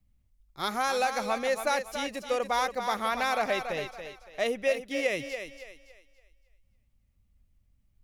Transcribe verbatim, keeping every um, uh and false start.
अहाँ लग हमेशा चीज तोड़बाक बहाना रहैत अछि। एहि बेर की अछि?